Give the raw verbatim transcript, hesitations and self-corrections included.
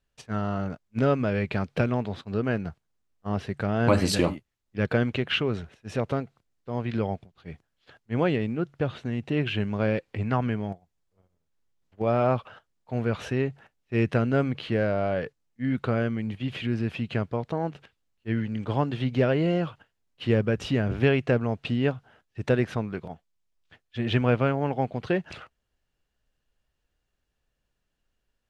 c'est un homme avec un talent dans son domaine. Hein, c'est quand Ouais, même, c'est il a, sûr. il a quand même quelque chose. C'est certain que tu as envie de le rencontrer. Mais moi, il y a une autre personnalité que j'aimerais énormément voir, converser. C'est un homme qui a eu quand même une vie philosophique importante, qui a eu une grande vie guerrière, qui a bâti un véritable empire. C'est Alexandre le Grand. J'ai- J'aimerais vraiment le rencontrer.